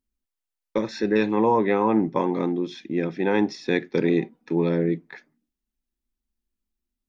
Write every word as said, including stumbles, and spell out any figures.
Kas see tehnoloogia on pangandus- ja finantssektori tulevik?